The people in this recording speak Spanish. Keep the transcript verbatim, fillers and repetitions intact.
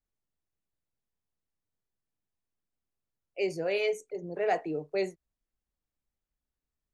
Eso es, es muy relativo. Pues